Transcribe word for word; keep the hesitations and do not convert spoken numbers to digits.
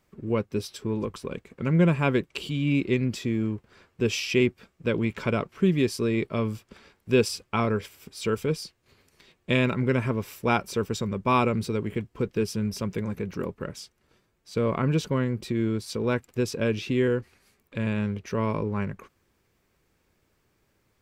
what this tool looks like. And I'm going to have it key into the shape that we cut out previously of this outer surface. And I'm going to have a flat surface on the bottom so that we could put this in something like a drill press. So I'm just going to select this edge here and draw a line across.